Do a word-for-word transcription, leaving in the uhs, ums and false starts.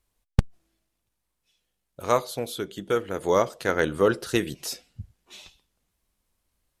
Rares sont ceux qui peuvent la voir car elle vole très vite.